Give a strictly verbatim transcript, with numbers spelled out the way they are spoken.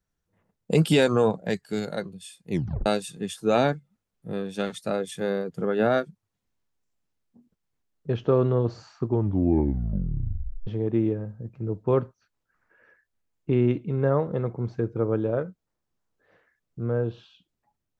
Em que ano é que andas? Estás a estudar? Eh, Já estás a trabalhar? Eu estou no segundo ano de engenharia aqui no Porto e, e não, eu não comecei a trabalhar, mas